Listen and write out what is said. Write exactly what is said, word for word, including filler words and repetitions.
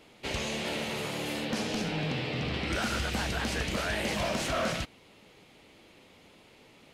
Let the fantastic brain